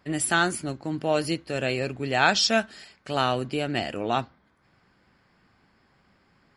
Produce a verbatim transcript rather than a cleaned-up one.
renesansnog kompozitora i orguljaša Claudia Merula.